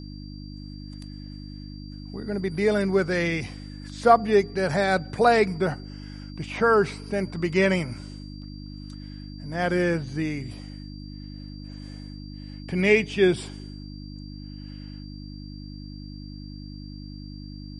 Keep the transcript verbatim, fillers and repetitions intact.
We're going to be dealing with a subject that had plagued the, the church since the beginning. And that is the tenacious